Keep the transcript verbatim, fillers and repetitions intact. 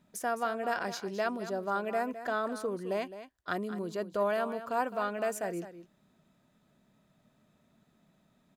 वर्सां वांगडा आशिल्ल्या म्हज्या वांगड्यान काम सोडलें आनी म्हज्या दोळ्यांमुखार वांगडा सारिल्लो